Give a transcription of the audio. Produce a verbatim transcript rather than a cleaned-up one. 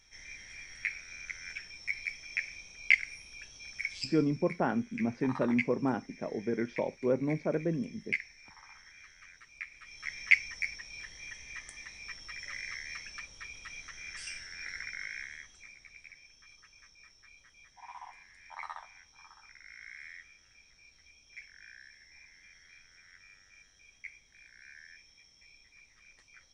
Importanti, ma senza l'informatica, ovvero il software, non sarebbe niente.